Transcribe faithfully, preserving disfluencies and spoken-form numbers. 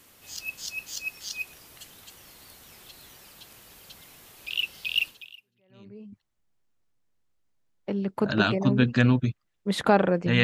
الجنوبي. القطب لا، القطب الجنوبي. الجنوبي. مش قارة هي دي.